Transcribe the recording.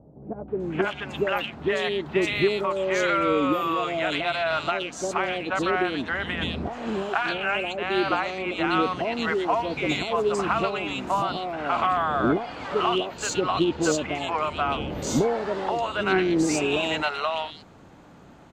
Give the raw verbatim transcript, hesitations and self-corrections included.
Captain, Captain Blackjack Dave Coquero, yada yada, last Pirates ever in the Caribbean. And right now, I be down in Roppongi for some Halloween fun. Lots and lots of people about. More than I've seen in a long